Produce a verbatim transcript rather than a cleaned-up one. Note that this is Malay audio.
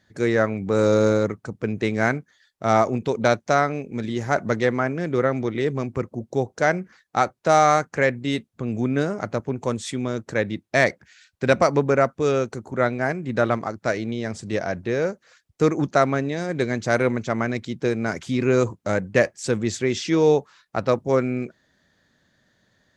mereka yang berkepentingan uh, untuk datang melihat bagaimana diorang boleh memperkukuhkan Akta Kredit Pengguna ataupun Consumer Credit Act. Terdapat beberapa kekurangan di dalam akta ini yang sedia ada, terutamanya dengan cara macam mana kita nak kira uh, debt service ratio ataupun